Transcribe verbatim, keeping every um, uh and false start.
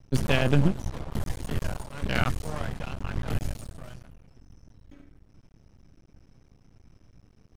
Is dead. Yeah. I'm yeah. Before I got, I got hit in the front.